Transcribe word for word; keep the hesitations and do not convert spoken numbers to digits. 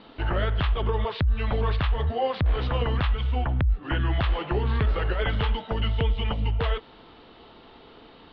Играет добро в машине, мурашки по коже. Ночное время суток, время молодежи. За горизонт уходит солнце, наступает.